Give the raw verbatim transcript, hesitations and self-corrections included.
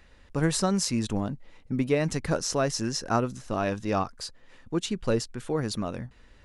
But her son seized one, and began to cut slices out of the thigh of the ox, which he placed before his mother.